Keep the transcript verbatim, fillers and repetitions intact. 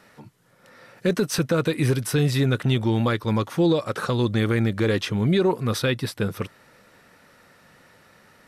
Это цитата из рецензии на книгу Майкла Макфола «От холодной войны к горячему миру» на сайте Стэнфорд.